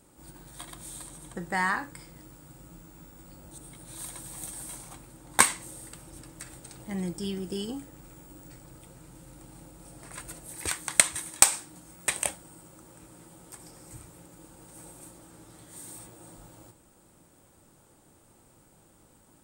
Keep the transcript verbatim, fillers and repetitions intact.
the back, and the D V D.